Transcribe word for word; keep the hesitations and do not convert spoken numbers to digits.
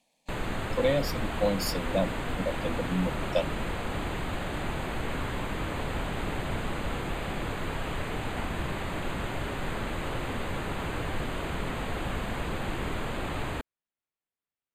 Corea se ubicó en Ceilán durante el dominio británico.